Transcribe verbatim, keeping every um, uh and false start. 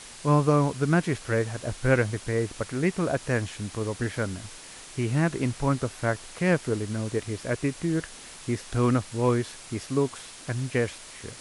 Although the magistrate had apparently paid but little attention to the prisoner, he had in point of fact carefully noted his attitude, his tone of voice, his looks and gestures.